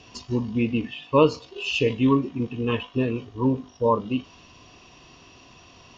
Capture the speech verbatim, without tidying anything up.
This would be the first scheduled international route for the